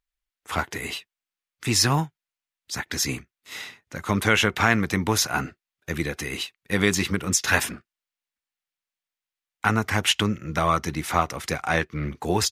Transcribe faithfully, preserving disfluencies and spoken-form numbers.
fragte ich. »Wieso?« sagte sie. »Da kommt Herschel Pine mit dem Bus an«, erwiderte ich. »Er will sich mit uns treffen.« Anderthalb Stunden dauerte die Fahrt auf der alten, groß